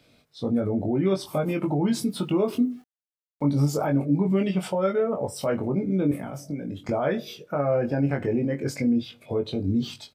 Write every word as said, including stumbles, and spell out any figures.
Sonja Longolius bei mir begrüßen zu dürfen. Und es ist eine ungewöhnliche Folge aus zwei Gründen. Den ersten nenne ich gleich. Äh, Jannika Gellinek ist nämlich heute nicht